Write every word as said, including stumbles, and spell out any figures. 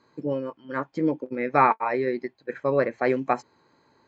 Tipo un un attimo come va? Io gli ho detto: "Per favore fai un passo"